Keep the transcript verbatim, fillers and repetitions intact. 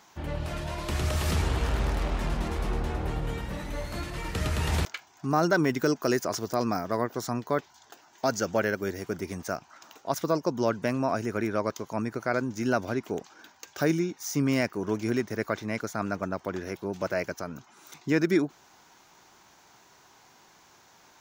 Malda medical college अस्पतालमा रगतको सङ्कट अझ बढेर गइरहेको देखिन्छ। अस्पतालको ब्लड ब्याङ्कमा अहिले घडी रगतको कमीको कारण जिल्लाभरिको थैलिसिमियाको रोगीहरूले धेरै कठिनाइको सामना गर्न परिरहेको बताएका छन्। यद्यपि